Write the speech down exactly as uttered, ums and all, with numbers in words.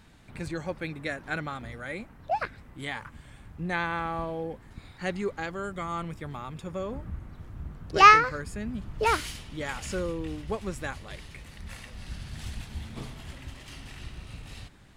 Because you're hoping to get edamame, right? Yeah. Yeah. Now, have you ever gone with your mom to vote? Like yeah. in person? Yeah. Yeah. So what was that like?